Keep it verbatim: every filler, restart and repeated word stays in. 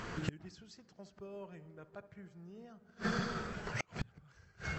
Il y a eu des soucis de transport et il n'a pas pu venir.